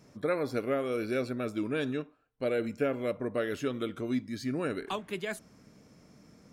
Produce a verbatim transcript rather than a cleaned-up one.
encontraba cerrada desde hace más de un año para evitar la propagación del COVID diecinueve. Aunque ya